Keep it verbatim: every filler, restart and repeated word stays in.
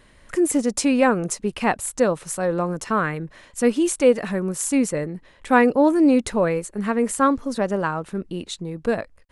considered too young to be kept still for so long a time, so he stayed at home with Susan, trying all the new toys and having samples read aloud from each new book.